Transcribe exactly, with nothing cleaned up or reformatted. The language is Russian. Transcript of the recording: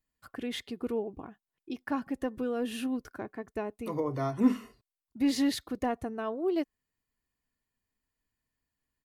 к крышке гроба. И как это было жутко, когда ты О, да. бежишь куда-то на улицу,